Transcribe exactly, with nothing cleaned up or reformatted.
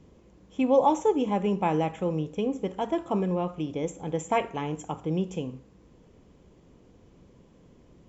he will also be having bilateral meetings with other Commonwealth leaders on the sidelines of the meeting